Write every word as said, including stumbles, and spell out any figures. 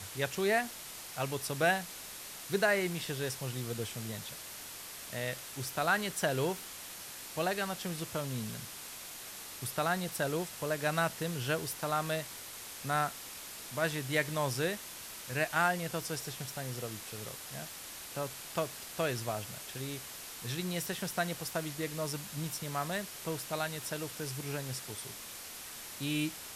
ja czuję, albo co B, wydaje mi się, że jest możliwe do osiągnięcia. E, ustalanie celów polega na czymś zupełnie innym. Ustalanie celów polega na tym, że ustalamy na bazie diagnozy realnie to, co jesteśmy w stanie zrobić przez rok. Nie? To, to, to jest ważne. Czyli jeżeli nie jesteśmy w stanie postawić diagnozy, nic nie mamy, to ustalanie celów to jest wróżenie z fusów. I